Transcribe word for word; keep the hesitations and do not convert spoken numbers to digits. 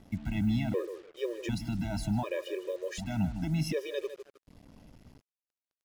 premierul este de asumare, afirmă Moșteanu. Demisia vine după